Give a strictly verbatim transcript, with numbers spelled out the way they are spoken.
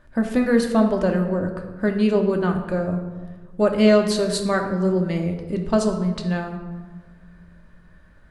Her fingers fumbled at her work. Her needle would not go. What ailed so smart a little maid? It puzzled me to know.